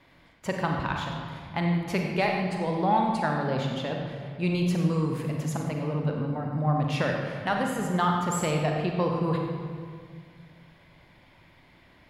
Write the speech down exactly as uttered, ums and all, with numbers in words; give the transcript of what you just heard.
to compassion. And to get into a long-term relationship, you need to move into something a little bit more, more mature. Now, this is not to say that people who